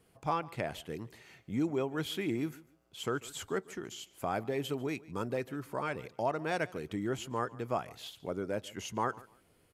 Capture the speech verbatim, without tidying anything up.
podcasting, you will receive Searched Scriptures five days a week, Monday through Friday, automatically to your smart device, whether that's your smart